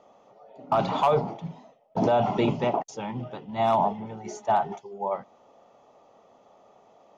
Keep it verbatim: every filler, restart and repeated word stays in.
I'd hoped they'd be back soon, but now I'm really starting to worry.